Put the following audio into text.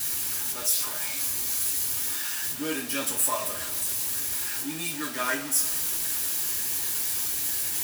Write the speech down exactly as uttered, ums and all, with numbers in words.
Let's pray. Good and gentle Father, we need your guidance.